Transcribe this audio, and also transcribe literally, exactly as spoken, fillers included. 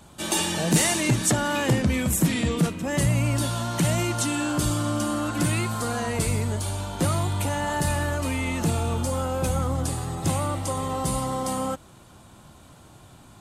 And anytime you feel the pain, hey Jude, refrain. Don't carry the world upon.